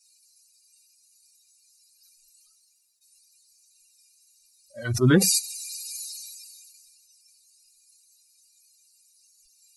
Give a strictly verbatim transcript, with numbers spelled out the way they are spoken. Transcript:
بتقول ايه؟